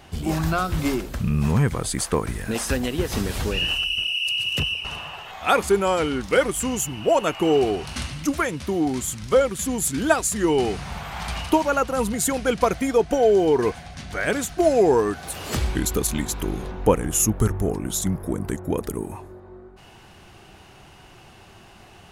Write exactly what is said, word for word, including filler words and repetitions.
Unagi. Nuevas historias. Me extrañaría si me fuera. Arsenal versus Mónaco. Juventus versus Lazio. Toda la transmisión del partido por Ver Sport. ¿Estás listo para el Super Bowl cincuenta y cuatro?